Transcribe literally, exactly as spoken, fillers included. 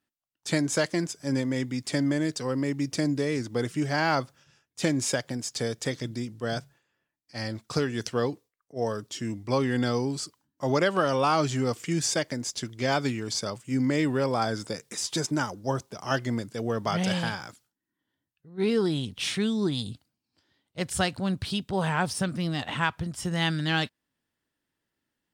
ten seconds, and it may be ten minutes, or it may be ten days. But if you have ten seconds to take a deep breath and clear your throat, or to blow your nose, or whatever allows you a few seconds to gather yourself, you may realize that it's just not worth the argument that we're about right. to have. Really, truly. It's like when people have something that happens to them and they're like,